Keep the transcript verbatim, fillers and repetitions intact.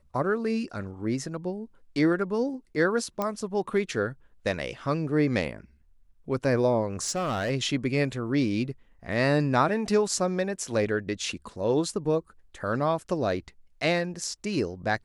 utterly unreasonable, irritable, irresponsible creature than a hungry man. With a long sigh, she began to read, and not until some minutes later did she close the book, turn off the light, and steal back